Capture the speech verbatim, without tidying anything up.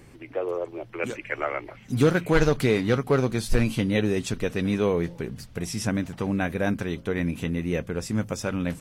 invitado a dar una plática, yo, nada más. Yo recuerdo que yo recuerdo que usted era ingeniero y de hecho que ha tenido pre- precisamente toda una gran trayectoria en ingeniería, pero así me pasaron la